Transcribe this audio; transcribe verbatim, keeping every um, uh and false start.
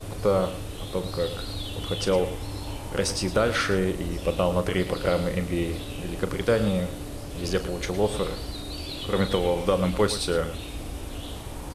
о том, как он хотел расти дальше и подал на три программы эм би эй в Великобритании, везде получил оффер. Кроме того, в данном посте